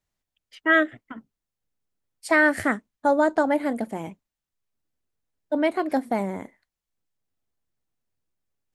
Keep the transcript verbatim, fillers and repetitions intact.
ชาค่ะชาค่ะเพราะว่าต้องไม่ทานกาแฟต้องไม่ทานกาแฟ